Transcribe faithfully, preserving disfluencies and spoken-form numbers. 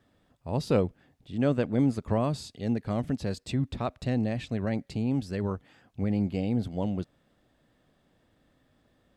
Also, did you know that women's lacrosse in the conference has two top ten nationally ranked teams? They were winning games. One was